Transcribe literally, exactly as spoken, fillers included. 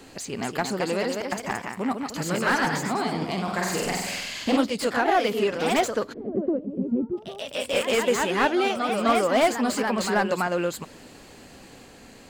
Si en el caso del Everest, hasta, bueno, hasta semanas, ¿no? En, en ocasiones. Hemos dicho que habrá de cierto en esto. ¿Es deseable? ¿No lo es? No sé cómo se lo han tomado los...